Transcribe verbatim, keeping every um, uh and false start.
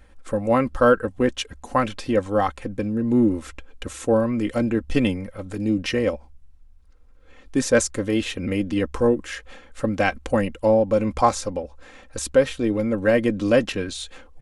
from one part of which a quantity of rock had been removed to form the underpinning of the new jail. This excavation made the approach from that point all but impossible, especially when the ragged ledges